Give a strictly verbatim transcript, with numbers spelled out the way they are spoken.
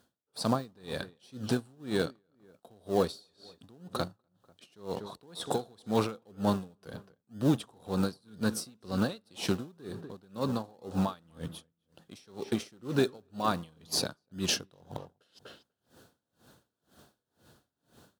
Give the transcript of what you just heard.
сама ідея, чи дивує когось думка, що хтось когось може обманути? Будь-кого на, на цій планеті, що люди один одного обманюють. І що, і що люди обманюються, більше того.